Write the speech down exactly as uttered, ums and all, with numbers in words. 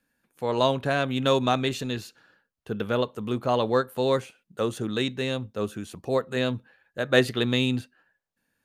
for a long time. You know, my mission is to develop the blue-collar workforce, those who lead them, those who support them. That basically means